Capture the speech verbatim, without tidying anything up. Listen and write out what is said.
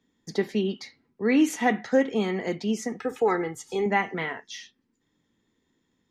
defeat, Reese had put in a decent performance in that match.